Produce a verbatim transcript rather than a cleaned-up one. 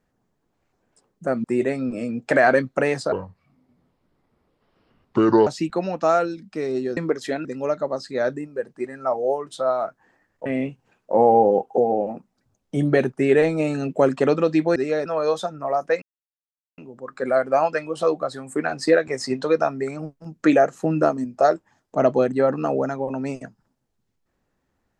invertir en, en crear empresas. Pero así como tal, que yo de inversión tengo la capacidad de invertir en la bolsa eh, o, o invertir en, en cualquier otro tipo de ideas novedosas, no la tengo, porque la verdad no tengo esa educación financiera que siento que también es un pilar fundamental para poder llevar una buena economía.